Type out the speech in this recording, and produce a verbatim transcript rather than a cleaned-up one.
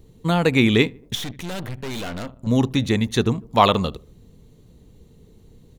കർണാടകയിലെ ഷിഡ്ലഘട്ടയിലാണ് മൂർത്തി ജനിച്ചതും വളർന്നതും.